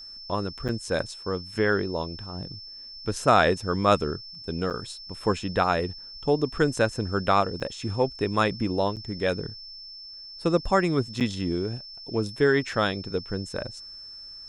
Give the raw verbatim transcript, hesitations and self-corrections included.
on the princess for a very long time. Besides, her mother, the nurse, before she died, told the princess and her daughter that she hoped they might be long together. So the parting with Jijiu was very trying to the princess.